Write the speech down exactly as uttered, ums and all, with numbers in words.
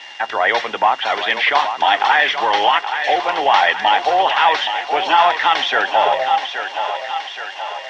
After I opened the box, I was in shock. My eyes were locked open wide. My whole house was now a concert hall.